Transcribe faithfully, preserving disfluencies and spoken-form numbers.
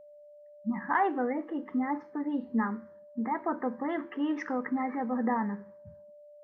Нехай Великий князь повість нам, де потопив київського князя Богдана.